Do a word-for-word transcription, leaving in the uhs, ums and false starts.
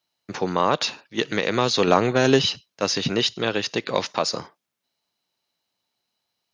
Im Tempomat wird mir immer so langweilig, dass ich nicht mehr richtig aufpasse.